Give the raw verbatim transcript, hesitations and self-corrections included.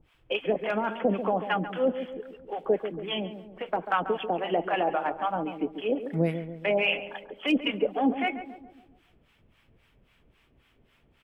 Exactement, ça nous concerne tous au quotidien. Tu sais, parce que tantôt, je parlais de la collaboration dans les équipes. Oui. Mais, tu sais, on sait